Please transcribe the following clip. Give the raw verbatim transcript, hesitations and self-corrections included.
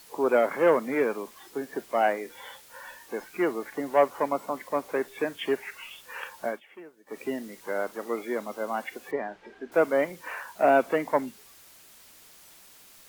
procura reunir os principais pesquisas que envolvem formação de conceitos científicos, uh, de física, química, biologia, matemática, ciências. E também uh, tem como